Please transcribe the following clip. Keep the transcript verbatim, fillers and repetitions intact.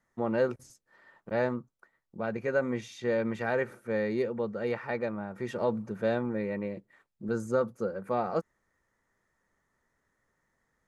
someone else، فاهم؟ وبعد كده مش مش عارف يقبض اي حاجة، ما فيش قبض، فاهم يعني؟ بالظبط. فاصلا